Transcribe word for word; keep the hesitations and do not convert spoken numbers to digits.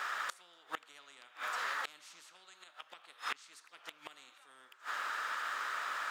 full regalia, and she's holding a bucket and she's collecting money for